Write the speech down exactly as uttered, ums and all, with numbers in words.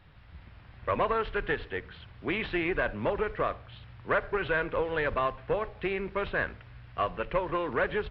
From other statistics, we see that motor trucks represent only about fourteen percent of the total registered